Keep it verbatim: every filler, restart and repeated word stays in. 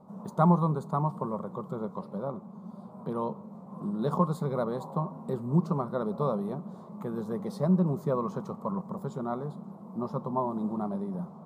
Estamos donde estamos por los recortes de Cospedal, pero lejos de ser grave esto, es mucho más grave todavía que desde que se han denunciado los hechos por los profesionales no se ha tomado ninguna medida.